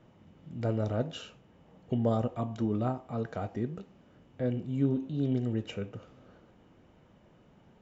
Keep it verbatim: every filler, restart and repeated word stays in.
Danaraj, Umar Abdullah Al Khatib, and Eu Yee Ming Richard.